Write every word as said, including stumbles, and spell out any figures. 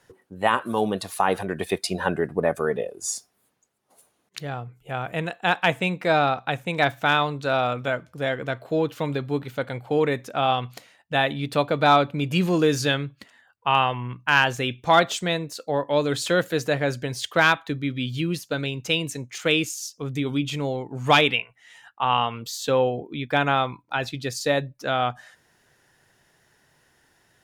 that moment of five hundred to fifteen hundred, whatever it is. Yeah, yeah, and I think uh, I think I found uh, the, the the quote from the book, if I can quote it, um, that you talk about medievalism um, as a parchment or other surface that has been scrapped to be reused but maintains a trace of the original writing. Um, so you kind of, as you just said, uh,